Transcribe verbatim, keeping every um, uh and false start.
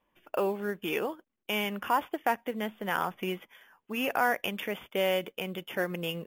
overview, in cost-effectiveness analyses, we are interested in determining